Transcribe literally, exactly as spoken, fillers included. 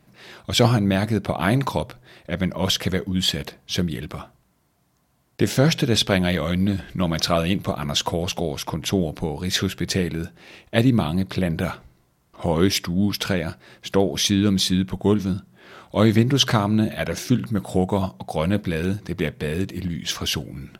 Og så har han mærket på egen krop, at man også kan være udsat som hjælper. Det første, der springer i øjnene, når man træder ind på Anders Korsgaards kontor på Rigshospitalet, er de mange planter. Høje stuestræer står side om side på gulvet, og i vindueskarmene er der fyldt med krukker og grønne blade, det bliver badet i lys fra solen.